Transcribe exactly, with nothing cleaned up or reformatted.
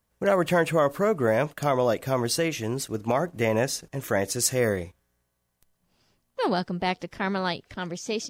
We now return to our program, Carmelite Conversations, with Mark Danis and Frances Harry. Well, welcome back to Carmelite Conversations.